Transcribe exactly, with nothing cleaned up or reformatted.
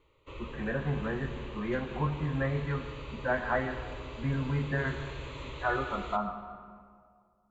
Sus primeras influencias incluían Curtis Mayfield, Isaac Hayes, Bill Withers y Carlos Santana.